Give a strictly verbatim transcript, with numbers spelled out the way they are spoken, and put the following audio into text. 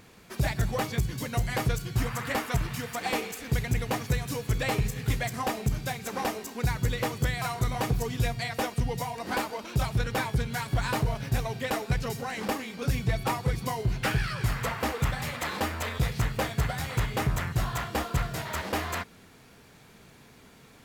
Stack of questions with no answers. Cure for cancer, cure for AIDS. Make a nigga wanna stay on tour for days. Get back home, things are wrong. When I really it was bad all along. Before he left ass up to a ball of power. Thoughts at a thousand miles per hour. Hello ghetto, let your brain breathe. Believe there's always more. Don't pull the bang out unless you plan the bang.